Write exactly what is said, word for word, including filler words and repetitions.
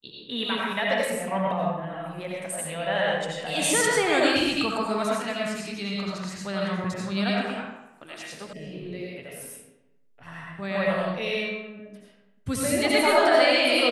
Y, imagínate que se me rompa una, y viene esta señora de ochenta años. Eso es terrorífico, porque vas a crear un sitio que tienen cosas que se pueden romper. Es muy llorona. Con esto. Bueno, eh, pues si tienes otra de